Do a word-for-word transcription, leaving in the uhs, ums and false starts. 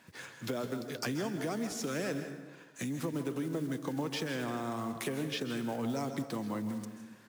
והיום גם ישראל, אם כבר מדברים על מקומות שהקרן שלהם עולה פתאום,